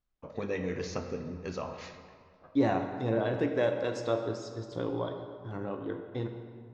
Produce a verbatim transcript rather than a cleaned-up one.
when they notice something is off. Yeah, you know, I think that that stuff is is so, like, I don't know, you're in